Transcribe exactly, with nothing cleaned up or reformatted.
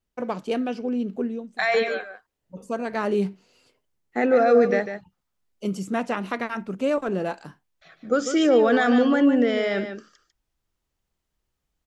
اربع ايام مشغولين كل يوم في البيت ايوه بتفرج عليها. حلو حلو قوي قوي ده. ده. انت سمعتي عن حاجه عن تركيا ولا لا؟ بصي بصي هو هو انا انا عموما عموما آه، آه،